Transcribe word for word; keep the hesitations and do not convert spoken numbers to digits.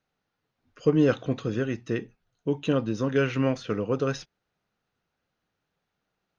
Première contre-vérité, aucun des engagements sur le redressement